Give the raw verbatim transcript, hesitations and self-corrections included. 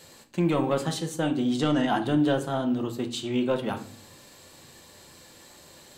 같은 경우가 사실상 이제 이전에 안전자산으로서의 지위가 좀 약